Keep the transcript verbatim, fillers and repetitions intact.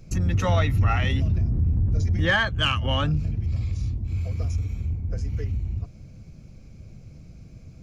In the driveway. Yeah, that one.